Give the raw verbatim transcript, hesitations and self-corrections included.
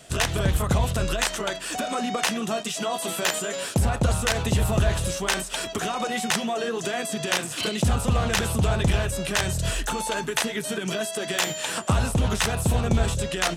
Dreck weg, verkauf dein Dreckstrack. Werd mal lieber Knie und halt die Schnauze fett. Zeit, dass du endlich hier verreckst, du Schwanz. Begrabe dich und tu mal little dancey dance. Denn ich tanz so lange, bis du deine Grenzen kennst. Größer N P C geht zu dem Rest der Gang. Alles nur Geschwätz von dem Möchtegern.